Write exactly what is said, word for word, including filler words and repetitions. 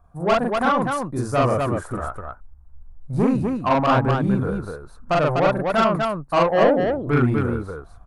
What account is Zarathustra? Ye are my believers, but of what account are all believers?